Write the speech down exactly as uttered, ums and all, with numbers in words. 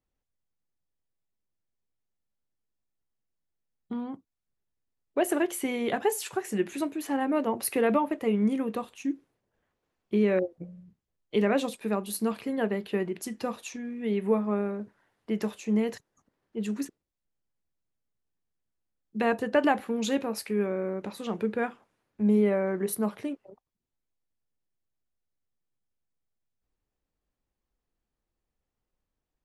Mmh. Ouais, c'est vrai que c'est après je crois que c'est de plus en plus à la mode, hein, parce que là-bas, en fait, tu as une île aux tortues et heu et là-bas, genre, tu peux faire du snorkeling avec, heu, des petites tortues et voir, heu, des tortues naître et du coup, c'est bah, peut-être pas de la plongée parce que, heu, perso, j'ai un peu peur, mais heu, le snorkeling